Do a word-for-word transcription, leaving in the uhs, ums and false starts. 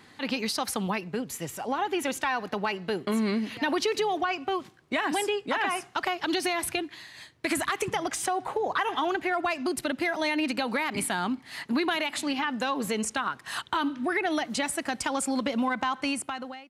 To get yourself some white boots. This a lot of these are styled with the white boots. Mm-hmm. Now, would you do a white boot, yes. Wendy? Yes. Okay, okay. I'm just asking because I think that looks so cool. I don't own a pair of white boots, but apparently I need to go grab me some. We might actually have those in stock. Um, we're gonna let Jessica tell us a little bit more about these, by the way.